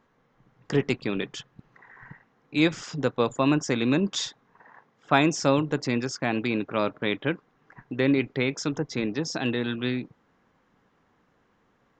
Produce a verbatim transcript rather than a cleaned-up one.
critic unit. If the performance element finds out the changes can be incorporated, then it takes up the changes and it will be